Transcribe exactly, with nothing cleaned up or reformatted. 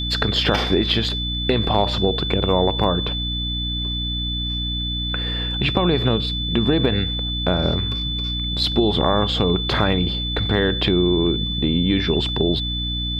it's constructed, it's just impossible to get it all apart. As you probably have noticed, the ribbon uh, spools are also tiny compared to the usual spools.